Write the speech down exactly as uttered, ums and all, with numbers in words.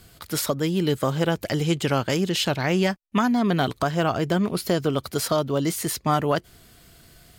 اقتصادي لظاهرة الهجرة غير الشرعية. معنا من القاهرة أيضا أستاذ الاقتصاد والاستثمار